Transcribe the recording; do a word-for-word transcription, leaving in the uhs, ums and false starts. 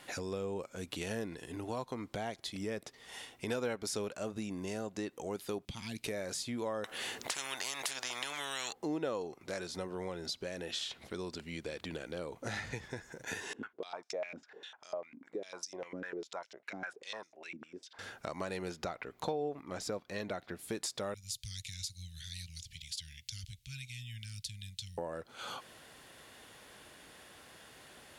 Hello again, and welcome back to yet another episode of the Nailed It Ortho podcast. You are tuned into the numero uno, that is number one in Spanish, for those of you that do not know, podcast. Um, guys, you know, my name is Doctor Guys and ladies. Uh, my name is Doctor Cole. Myself and Doctor Fitz started this podcast to go over high-yield orthopedic starting topic, but again, you're now tuned into our